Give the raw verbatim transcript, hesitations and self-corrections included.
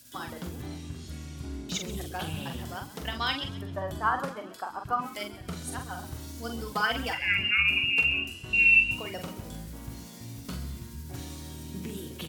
ಮಾಡಲು ಶೋಧಕ ಅಥವಾ ಪ್ರಮಾಣೀಕೃತ ಸಾರ್ವಜನಿಕ ಅಕೌಂಟೆಂಟ್ ಸಹ ಒಂದು ಬಾರಿಯ ಕೊಳ್ಳಬಹುದು.